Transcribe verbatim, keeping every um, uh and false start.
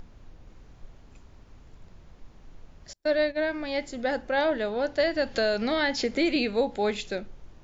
сорок грамм я тебя отправлю вот этот ну а четыре его почту